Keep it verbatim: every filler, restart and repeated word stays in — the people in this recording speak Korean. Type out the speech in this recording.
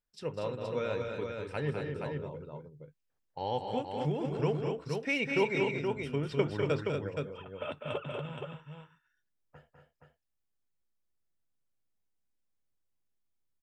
처럼 나오는 거야? 거의 단일 단일 단일 나오는 나오는 거야. 아, 그, 그, 그런, 그런, 그런, 스페인이 그런 게, 그런 게, 저는 잘 몰랐어요, 몰랐거든요.